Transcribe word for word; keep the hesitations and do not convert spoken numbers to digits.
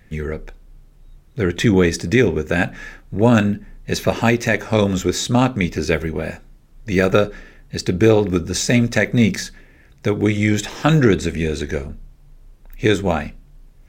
Europe. There are two ways to deal with that. One is for high-tech homes with smart meters everywhere. The other is to build with the same techniques that were used hundreds of years ago. Here's why.